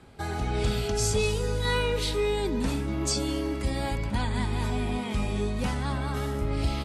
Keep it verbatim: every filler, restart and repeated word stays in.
心儿是年轻的太阳。